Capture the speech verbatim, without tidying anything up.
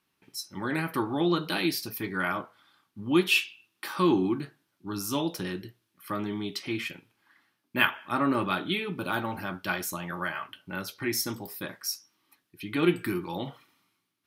And we're going to have to roll a dice to figure out which code resulted from the mutation. Now, I don't know about you, but I don't have dice lying around. Now, that's a pretty simple fix. If you go to Google